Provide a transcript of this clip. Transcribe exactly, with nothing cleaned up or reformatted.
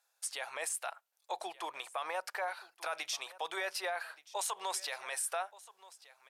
Vzťah mesta. O kultúrnych pamiatkách, tradičných podujatiach, osobnostiach mesta